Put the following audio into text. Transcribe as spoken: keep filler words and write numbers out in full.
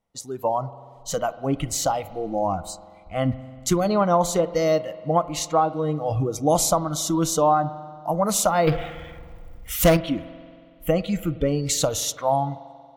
live on so that we can save more lives. And to anyone else out there that might be struggling or who has lost someone to suicide, I want to say thank you. Thank you for being so strong